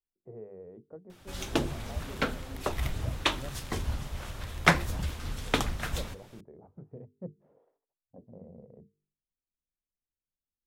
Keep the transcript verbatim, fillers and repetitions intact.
えー、いっかげつぶりにということで、えー